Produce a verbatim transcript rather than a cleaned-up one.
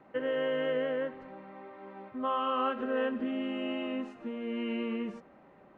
Magrem pistis